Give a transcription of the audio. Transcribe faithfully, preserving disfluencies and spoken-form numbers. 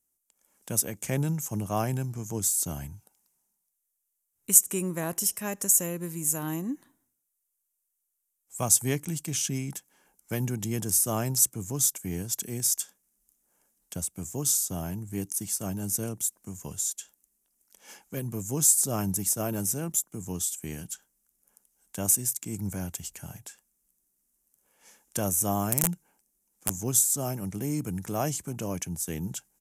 Das Erkennen von reinem Bewusstsein. Ist Gegenwärtigkeit dasselbe wie Sein? Was wirklich geschieht, wenn du dir des Seins bewusst wirst, ist, das Bewusstsein wird sich seiner selbst bewusst. Wenn Bewusstsein sich seiner selbst bewusst wird, das ist Gegenwärtigkeit. Da Sein, Bewusstsein und Leben gleichbedeutend sind,